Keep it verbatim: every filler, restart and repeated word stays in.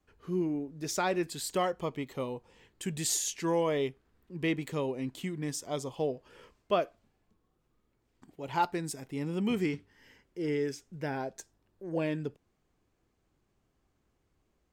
who decided to start Puppy Co. to destroy Baby Co. and cuteness as a whole. But what happens at the end of the movie is that when the